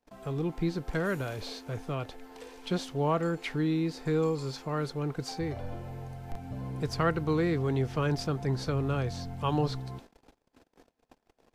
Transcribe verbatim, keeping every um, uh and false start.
a little piece of paradise, I thought. Just water, trees, hills as far as one could see. It's hard to believe when you find something so nice, almost